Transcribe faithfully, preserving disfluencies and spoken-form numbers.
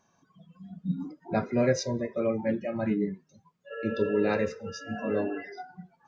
Las flores son de color verde amarillento y tubulares con cinco lóbulos.